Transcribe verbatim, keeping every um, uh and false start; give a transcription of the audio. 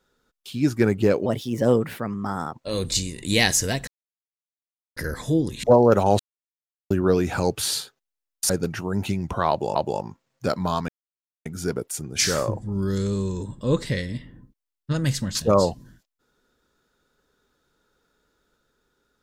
he's going to get what he's owed from Mom. Oh, gee. Yeah, so that holy well, it also really helps by the drinking problem that Mom exhibits in the show. True. Okay. Well, that makes more sense. So,